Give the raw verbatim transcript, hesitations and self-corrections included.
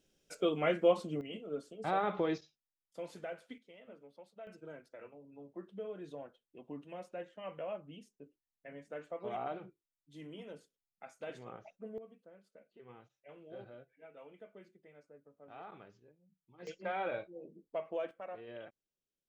As que eu mais gosto de Minas, assim, Ah, são, pois. são cidades pequenas, não são cidades grandes, cara. Eu não, não curto Belo Horizonte. Eu curto uma cidade que chama Bela Vista. É a minha cidade favorita Claro. de Minas. A Que cidade tem massa. quatro mil habitantes, cara. Que massa. É um ovo, tá Aham. ligado? A única coisa que tem na cidade pra fazer. Ah, mas é. Mas, Tem cara, pra pular de paraquedas. é.